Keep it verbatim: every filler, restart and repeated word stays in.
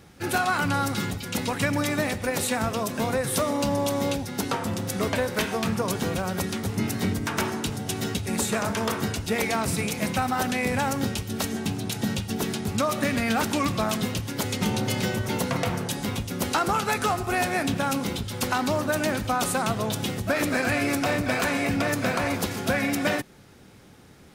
Sabana, porque muy despreciado, por eso no te perdono llorar. Ese amor llega así, esta manera, no tiene la culpa. Amor de compra y venta, amor del pasado. Ven, ven, ven, ven, ven, ven, ven, ven, ven.